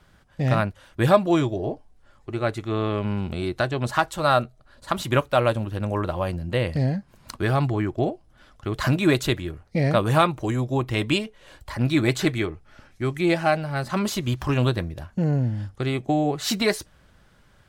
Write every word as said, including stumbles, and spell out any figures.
예. 그러니까 외환 보유고 우리가 지금 이 따져보면 사천한 삼십일억 달러 정도 되는 걸로 나와 있는데 예. 외환 보유고 그리고 단기 외채 비율. 예. 그러니까 외환 보유고 대비 단기 외채 비율. 여기에 한, 한 삼십이 퍼센트 정도 됩니다. 음. 그리고 씨디에스